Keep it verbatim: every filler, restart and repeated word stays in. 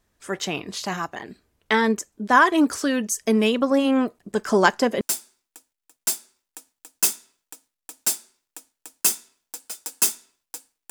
for change to happen. And that includes enabling the collective.